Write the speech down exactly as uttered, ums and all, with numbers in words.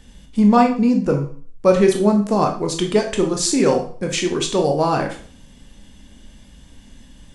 He might need them, but his one thought was to get to Lucille if she were still alive.